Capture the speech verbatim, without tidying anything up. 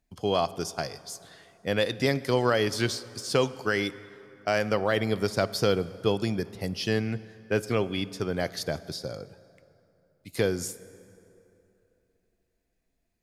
pull off this heist. And uh, Dan Gilroy is just so great uh, in the writing of this episode of building the tension that's going to lead to the next episode. Because